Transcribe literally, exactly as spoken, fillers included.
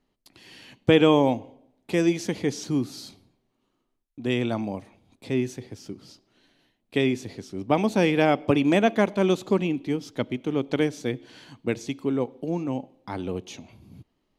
Pero, ¿qué dice Jesús del amor? ¿Qué dice Jesús? ¿Qué dice Jesús? Vamos a ir a Primera Carta a los Corintios, capítulo trece, versículo uno al ocho.